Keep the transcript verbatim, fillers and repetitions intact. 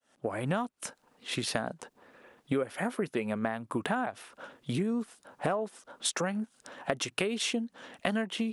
"Why not?" she said. "You have everything a man could have. Youth, health, strength, education, energy,